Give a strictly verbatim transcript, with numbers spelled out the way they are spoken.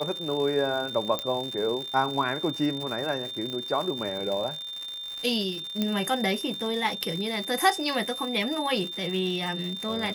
Có thích nuôi động vật không? Kiểu à, ngoài mấy con chim hồi nãy là kiểu nuôi chó nuôi mèo đồ đó. Ý, mấy con đấy thì tôi lại kiểu như là tôi thích nhưng mà tôi không dám nuôi. Tại vì um, tôi lại